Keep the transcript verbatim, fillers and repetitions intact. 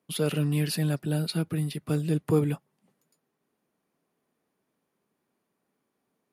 a reunirse en la plaza principal del pueblo.